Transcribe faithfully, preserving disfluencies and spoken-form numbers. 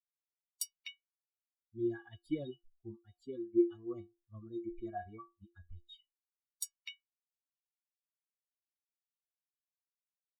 Mia achiel kuom achiel gi ang'wen romre gi piero ariyo gi abich.